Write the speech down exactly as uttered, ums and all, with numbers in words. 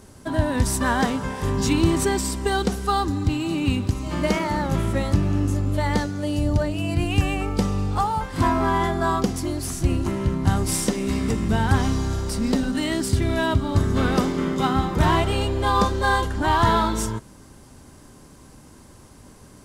Other side, Jesus built for me. There are friends and family waiting. Oh, how I long to see. I'll say goodbye to this troubled world while riding on the clouds.